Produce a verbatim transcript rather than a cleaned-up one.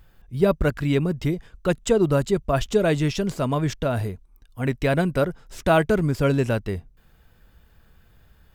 या प्रक्रियेमध्ये कच्च्या दुधाचे पाश्चरायझेशन समाविष्ट आहे आणि त्यानंतर स्टार्टर मिसळले जाते.